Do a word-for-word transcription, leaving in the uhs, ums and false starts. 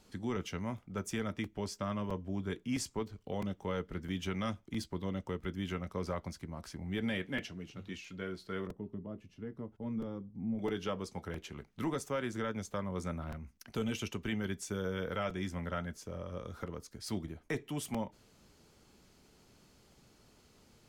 Sigurat ćemo da cijena tih POS stanova bude ispod one koja je predviđena, ispod one koja je predviđena kao zakonski maksimum. Jer ne, nećemo ići na tisuću devetsto eura koliko je Bačić rekao, onda mogu reći džaba smo krećili. Druga stvar je izgradnja stanova za najam. To je nešto što primjerice rade izvan granica Hrvatske, svugdje. E tu smo